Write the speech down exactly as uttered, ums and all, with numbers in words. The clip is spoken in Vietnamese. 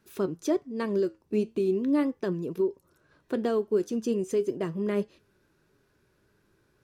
phẩm chất, năng lực, uy tín ngang tầm nhiệm vụ. Phần đầu của chương trình xây dựng Đảng hôm nay,